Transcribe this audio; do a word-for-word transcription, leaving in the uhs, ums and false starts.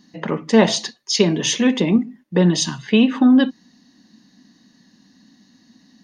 protest tsjin de sluting binne sa'n fiif hûndert